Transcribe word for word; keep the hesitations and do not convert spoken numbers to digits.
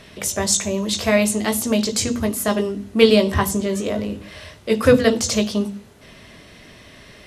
express train, which carries an estimated two point seven million passengers yearly, equivalent to taking